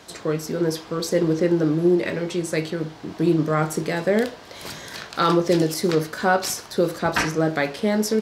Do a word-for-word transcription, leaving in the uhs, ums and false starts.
towards you and this person. Within the moon energy, it's like you're being brought together. Um, within the Two of Cups, Two of Cups is led by Cancer.